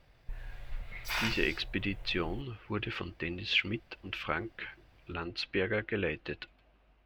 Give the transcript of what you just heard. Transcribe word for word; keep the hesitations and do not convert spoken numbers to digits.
Diese Expedition wurde von Dennis Schmitt und Frank Landsberger geleitet.